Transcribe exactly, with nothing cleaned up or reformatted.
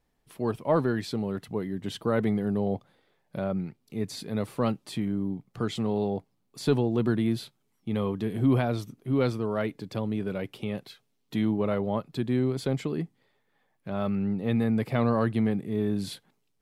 forth are very similar to what you're describing there, Noel. Um, it's an affront to personal civil liberties. You know, do, who has who has the right to tell me that I can't do what I want to do, essentially? Um, and then the counter argument is,